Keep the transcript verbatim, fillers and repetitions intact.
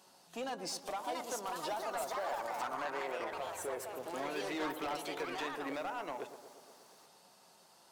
Tina di Sprite mangiata dalla terra. Ma non è vero, pazzesco. Un adesivo di plastica di gente di Merano.